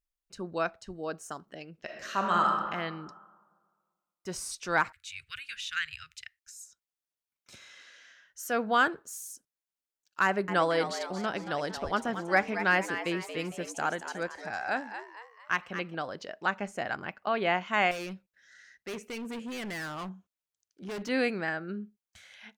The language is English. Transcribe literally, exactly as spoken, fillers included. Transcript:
to work towards something that come up and distract you? What are your shiny objects? So once I've acknowledged, or not acknowledged, but once I've recognized that these things have started to occur, I can acknowledge it. Like I said, I'm like, oh yeah, hey, these things are here now. You're doing them.